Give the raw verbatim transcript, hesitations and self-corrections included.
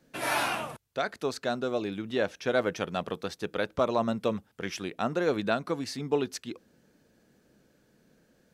Takto skandovali ľudia včera večer na proteste pred parlamentom. Prišli Andrejovi Dankovi symbolicky